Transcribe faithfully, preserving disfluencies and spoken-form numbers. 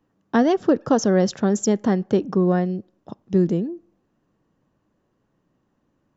are there food courts or restaurants near Tan Teck Guan Building